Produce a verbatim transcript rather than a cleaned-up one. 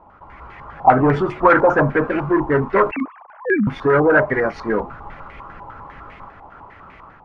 Abrió sus puertas en Petersburg, Kentucky, Museo de la Creación.